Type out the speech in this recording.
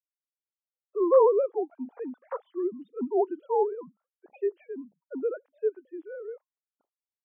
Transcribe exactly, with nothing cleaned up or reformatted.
The lower level contains classrooms, an auditorium, a kitchen, and an activities area.